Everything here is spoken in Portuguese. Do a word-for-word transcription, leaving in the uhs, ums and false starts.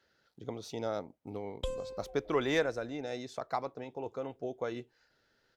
digamos assim, na, no, nas petroleiras ali, né? E isso acaba também colocando um pouco aí